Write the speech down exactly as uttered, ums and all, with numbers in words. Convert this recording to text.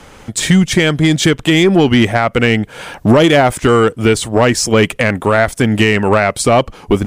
Two championship game will be happening right after this Rice Lake and Grafton game wraps up, with